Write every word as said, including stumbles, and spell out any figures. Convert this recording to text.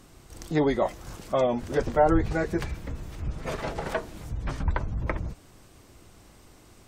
Here we go. Um, we got the battery connected.